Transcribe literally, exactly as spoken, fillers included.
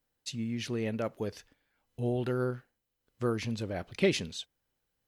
you usually end up with older versions of applications.